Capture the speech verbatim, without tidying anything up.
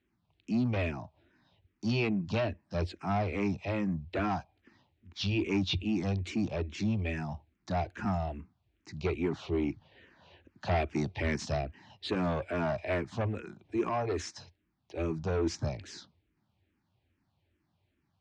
Email Ian Gent, that's I A N dot G H E N T at gmail dot com to get your free copy of Pants Down. So, uh, and from the artist of those things.